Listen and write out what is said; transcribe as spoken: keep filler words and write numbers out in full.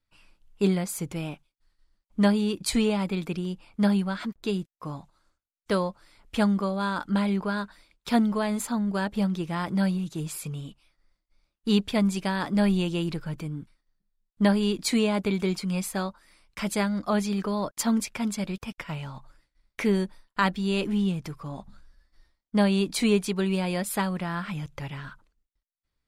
일러스되 너희 주의 아들들이 너희와 함께 있고 또 병거와 말과 견고한 성과 병기가 너희에게 있으니 이 편지가 너희에게 이르거든 너희 주의 아들들 중에서 가장 어질고 정직한 자를 택하여 그 아비의 위에 두고 너희 주의 집을 위하여 싸우라 하였더라.